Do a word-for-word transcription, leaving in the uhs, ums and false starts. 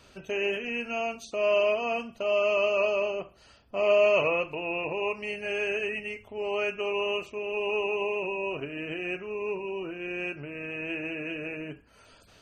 non santa, abomine iniquo et doloso,